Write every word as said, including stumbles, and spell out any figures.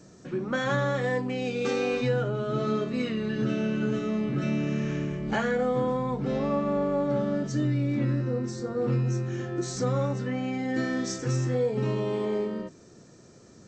Remind me of you. I don't want to hear those songs, the songs we used to sing.